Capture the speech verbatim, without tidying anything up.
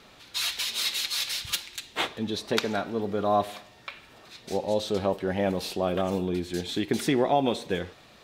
And just taking that little bit off will also help your handle slide on a little easier. So you can see we're almost there.